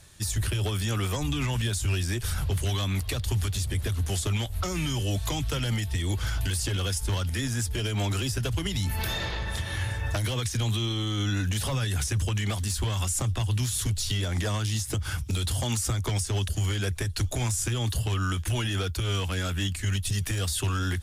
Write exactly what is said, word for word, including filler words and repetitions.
Sucré revient le vingt-deux janvier à Cerisay. Au programme, quatre petits spectacles pour seulement un euro. Quant à la météo, le ciel restera désespérément gris cet après-midi. Un grave accident de, du travail s'est produit mardi soir à Saint-Pardoux-Soutier. Un garagiste de trente-cinq ans s'est retrouvé la tête coincée entre le pont élévateur et un véhicule utilitaire sur le